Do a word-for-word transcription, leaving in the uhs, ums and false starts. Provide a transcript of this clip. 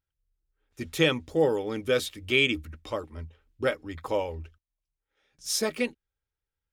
The temporal investigative department, Brett recalled. Second,